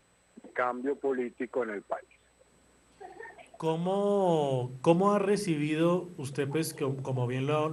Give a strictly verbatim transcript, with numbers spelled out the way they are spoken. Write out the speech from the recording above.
cambio político en el país. ¿Cómo, cómo ha recibido usted, pues, que, como bien lo